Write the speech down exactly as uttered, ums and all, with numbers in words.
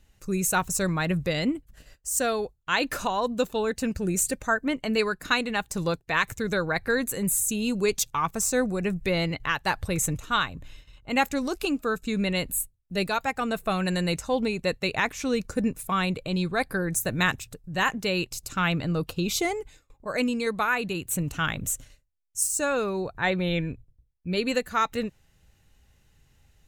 police officer might have been. So I called the Fullerton Police Department, and they were kind enough to look back through their records and see which officer would have been at that place and time. And after looking for a few minutes, they got back on the phone, and then they told me that they actually couldn't find any records that matched that date, time, and location, or any nearby dates and times. So, I mean, maybe the cop didn't...